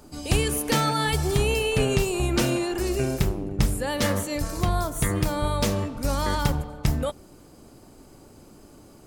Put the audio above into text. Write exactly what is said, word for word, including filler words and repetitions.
Искал одни миры, зовя всех вас на